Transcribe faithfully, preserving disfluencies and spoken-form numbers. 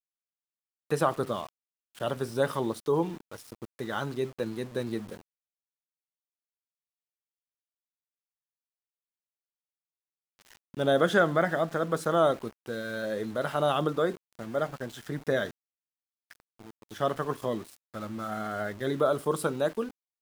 تسع قطع، مش عارف ازاي خلصتهم بس كنت جعان جدا جدا جدا. ده انا يا باشا امبارح عملت ثلاث، بس انا كنت آه، امبارح انا عامل دايت، فامبارح ما كانش فري بتاعي، مش عارف اكل خالص. فلما جالي بقى الفرصه ان اكل